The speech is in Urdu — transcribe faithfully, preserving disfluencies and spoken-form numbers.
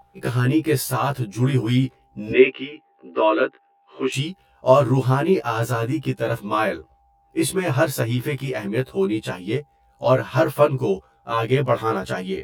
کہانی کے ساتھ جڑی ہوئی نیکی، دولت، خوشی اور روحانی آزادی کی طرف مائل۔ اس میں ہر صحیفے کی اہمیت ہونی چاہیے اور ہر فن کو آگے بڑھانا چاہیے۔